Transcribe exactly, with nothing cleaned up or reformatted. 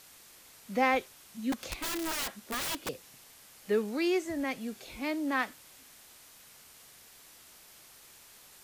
that you cannot break it, the reason that you cannot